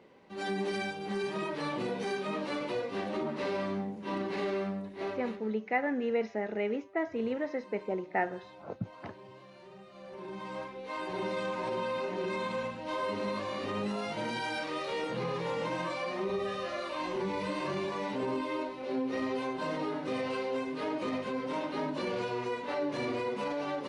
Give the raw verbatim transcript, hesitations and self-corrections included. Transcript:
Se han publicado en diversas revistas y libros especializados.